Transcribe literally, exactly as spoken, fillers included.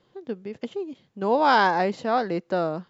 want to bathe actually no what I shower later